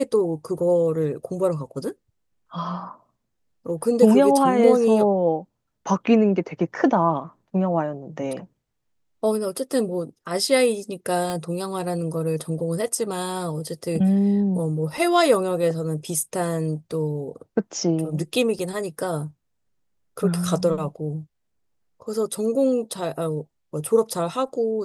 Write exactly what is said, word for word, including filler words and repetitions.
또 그거를 공부하러 갔거든? 아, 어, 근데 그게 전공이, 동양화에서 바뀌는 게 되게 크다. 동양화였는데. 어, 근데 어쨌든 뭐, 아시아이니까 동양화라는 거를 전공은 했지만, 어쨌든, 음, 어, 뭐, 회화 영역에서는 비슷한 또, 좀 그치. 느낌이긴 하니까, 그렇게 음, 가더라고. 그래서 전공 잘, 아, 뭐 졸업 잘 하고,